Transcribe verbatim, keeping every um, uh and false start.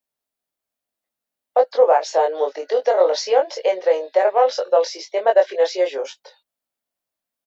Pot trobar-se en multitud de relacions entre intervals del sistema d'afinació just.